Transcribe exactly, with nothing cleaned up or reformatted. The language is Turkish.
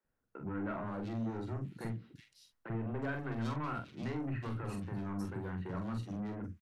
Böyle acil diyorsun. Pek hayırlı gelmedin ama neymiş bakalım senin anlatacağın şey. Anlat dinleyelim.